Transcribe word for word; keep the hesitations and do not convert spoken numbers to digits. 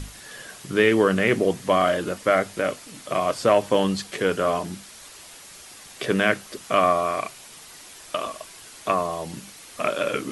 they were enabled by the fact that uh, cell phones could um, connect uh, uh, um, uh,